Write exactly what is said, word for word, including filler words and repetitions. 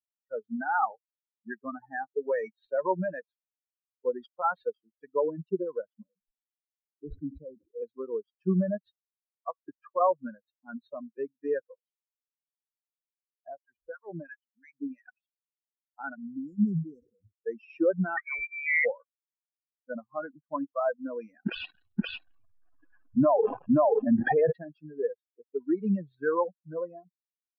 because now you're going to have to wait several minutes for these processors to go into their rest mode. This can take as little as two minutes up to twelve minutes on some big vehicles. After several minutes, read the amps. On a mini vehicle, they should not be more than one hundred twenty-five milliamps. No, no, and pay attention to this. If the reading is zero milliamps,